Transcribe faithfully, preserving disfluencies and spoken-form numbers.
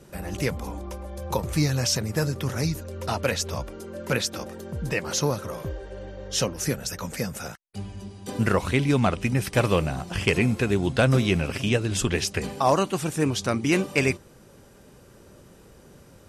En el tiempo. Confía en la sanidad de tu raíz a Prestop. Prestop, de Maso Agro. Soluciones de confianza. Rogelio Martínez Cardona, gerente de Butano y Energía del Sureste. Ahora te ofrecemos también el